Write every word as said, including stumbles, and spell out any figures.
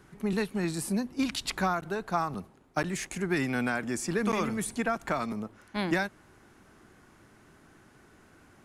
Millet Meclisi'nin ilk çıkardığı kanun. Ali Şükrü Bey'in önergesiyle Melih Müskirat Kanunu. Hı. Yani